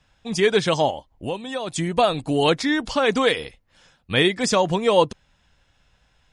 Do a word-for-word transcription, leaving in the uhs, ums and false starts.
春节的时候，我们要举办果汁派对，每个小朋友